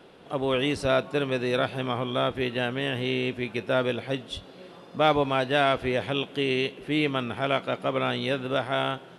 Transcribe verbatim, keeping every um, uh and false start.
अबू ईसा Tirmidhi रहमहुल्लाह फ़ी जामिही फ़ी किताब अल-हज बाब मा जा फ़ी हल्क़ी फ़ी मन हलक़ क़ब्ल अन यज़बह